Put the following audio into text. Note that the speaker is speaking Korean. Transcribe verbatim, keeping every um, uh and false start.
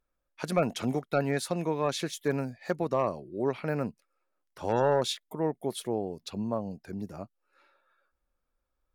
하지만 전국 단위의 선거가 실시되는 해보다 올 한 해는 더 시끄러울 것으로 전망됩니다.